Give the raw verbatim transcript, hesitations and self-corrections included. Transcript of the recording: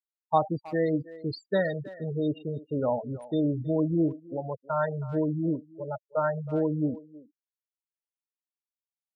Participate to stand in Haitian Creole. You say voyou. One more time, voyou. One last time, voyou.